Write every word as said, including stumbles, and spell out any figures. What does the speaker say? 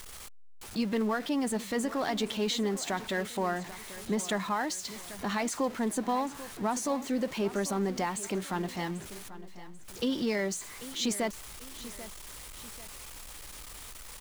You've been working as a physical education instructor for Mister Harst, the high school principal, rustled through the papers on the desk in front of him. Eight years, she said.